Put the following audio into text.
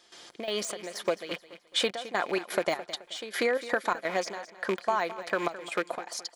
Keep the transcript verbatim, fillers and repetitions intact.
Nay, said Miss Woodley, she does not weep for that. She fears her father has not complied with her mother's request.